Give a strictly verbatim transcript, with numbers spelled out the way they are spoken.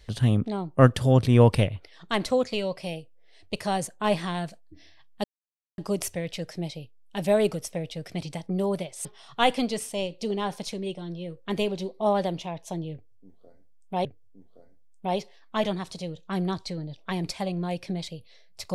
the time? No. Or totally okay? I'm totally okay because I have a good spiritual committee, a very good spiritual committee that know this. I can just say, do an Alpha two Omega on you, and they will do all them charts on you. Okay. Right? Okay. Right? I don't have to do it. I'm not doing it. I am telling my committee to go